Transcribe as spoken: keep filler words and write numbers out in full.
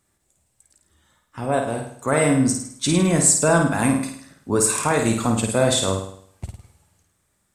However, Graham's "genius sperm bank" was highly controversial.